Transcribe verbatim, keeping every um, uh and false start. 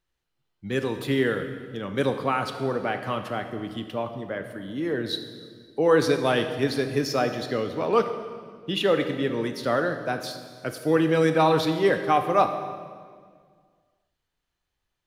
middle tier, you know, middle class quarterback contract that we keep talking about for years? Or is it like his his side just goes, well, look, he showed he can be an elite starter. That's that's forty million dollars a year. Cough it up.